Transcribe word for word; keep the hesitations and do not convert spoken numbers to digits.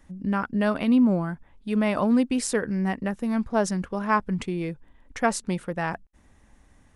not know any more, you may only be certain that nothing unpleasant will happen to you. Trust me for that."